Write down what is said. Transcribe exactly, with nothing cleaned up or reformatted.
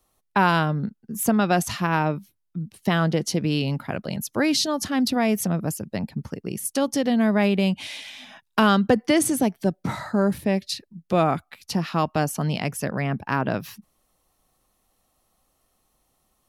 um, some of us have found it to be incredibly inspirational time to write. Some of us have been completely stilted in our writing. Um, but this is like the perfect book to help us on the exit ramp out of